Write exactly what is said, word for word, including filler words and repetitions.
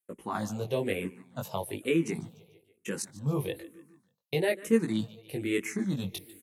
applies in the domain of healthy aging. Just move it. Inactivity can be attributed to